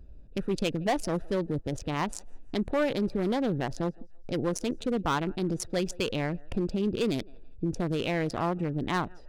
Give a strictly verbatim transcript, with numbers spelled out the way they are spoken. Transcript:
If we take a vessel filled with this gas and pour it into another vessel, it will sink to the bottom and displace the air contained in it until the air is all driven out.